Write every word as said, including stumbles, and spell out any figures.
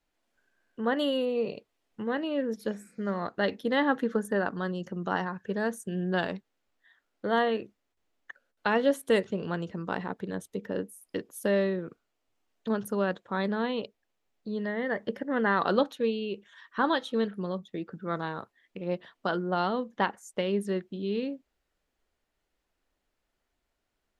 Money, money is just not like you know how people say that money can buy happiness? No. Like I just don't think money can buy happiness because it's so, what's the word, finite, you know, like it can run out. A lottery, how much you win from a lottery could run out. Okay. But love that stays with you.